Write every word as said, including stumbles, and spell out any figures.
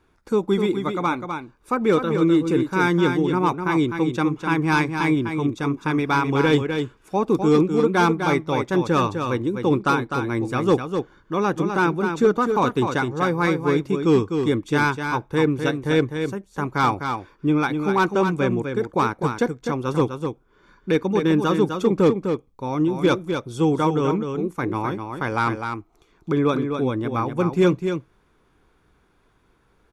Thưa quý vị và các bạn, phát biểu tại hội nghị triển khai nhiệm vụ năm học hai nghìn không trăm hai mươi hai hai nghìn không trăm hai mươi ba mới đây, Phó Thủ tướng Vũ Đức Đam bày tỏ trăn trở về những tồn tại của ngành giáo dục. Đó là chúng ta vẫn chưa thoát khỏi tình trạng loay hoay với thi cử, kiểm tra, học thêm, dạy thêm, sách tham khảo, nhưng lại không an tâm về một kết quả thực chất trong giáo dục. Để có một nền giáo dục trung thực, có những việc dù đau đớn cũng phải nói, phải làm. Bình luận của nhà báo Vân Thiêng.